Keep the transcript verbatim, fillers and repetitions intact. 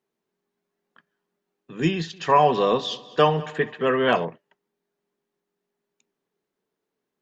These trousers don't fit very well.